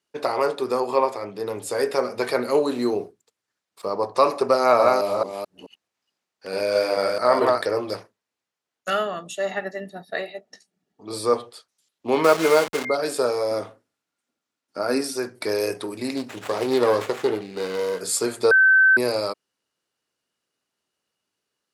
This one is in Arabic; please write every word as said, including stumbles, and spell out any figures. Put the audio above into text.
أنت عملته ده وغلط عندنا من ساعتها بقى، ده كان أول يوم، فبطلت بقى آه، أعمل الكلام ده. اه مش اي حاجة تنفع في اي حتة. بالظبط. المهم قبل ما أقفل بقى عايز أ- عايزك آه، تقولي لي تنصحيني لو أسافر ال- الصيف ده